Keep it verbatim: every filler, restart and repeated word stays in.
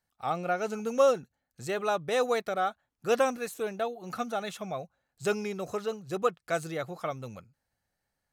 आं रागा जोंदोंमोन जेब्ला बे वेटारआ गोदान रेस्टुरेन्टआव ओंखाम जानाय समाव जोंनि नखरजों जोबोद गाज्रि आखु खालामदोंमोन!